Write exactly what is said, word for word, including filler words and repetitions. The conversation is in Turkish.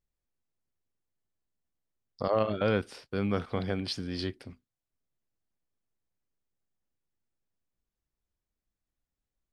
Aa, evet. Benim de aklıma gelmişti diyecektim.